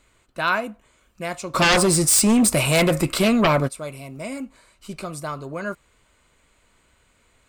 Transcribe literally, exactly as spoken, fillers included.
Died. Natural causes, it seems. The hand of the king, Robert's right-hand man. He comes down the winner.